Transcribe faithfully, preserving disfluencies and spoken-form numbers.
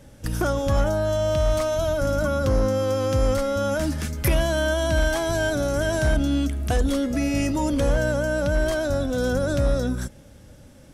هواك كان قلبي منى